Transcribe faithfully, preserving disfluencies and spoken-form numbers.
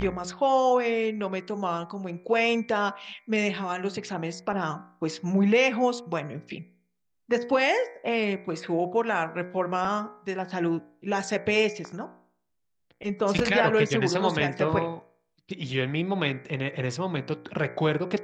yo más joven, no me tomaban como en cuenta, me dejaban los exámenes para, pues, muy lejos, bueno, en fin. Después, eh, pues, hubo por la reforma de la salud, las C P S, ¿no? Sí, Entonces ya claro, lo que del yo en ese Seguro Social se fue. momento, y yo en mi momento, en, e- en ese momento recuerdo que